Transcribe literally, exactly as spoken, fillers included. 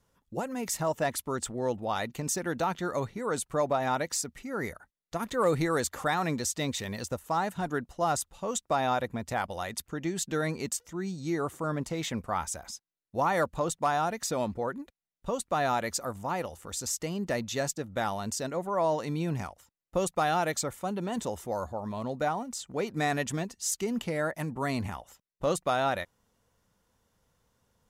What makes health experts worldwide consider Doctor Ohhira's probiotics superior? Doctor Ohhira's crowning distinction is the five hundred plus postbiotic metabolites produced during its three-year fermentation process. Why are postbiotics so important? Postbiotics are vital for sustained digestive balance and overall immune health. Postbiotics are fundamental for hormonal balance, weight management, skin care, and brain health. Postbiotics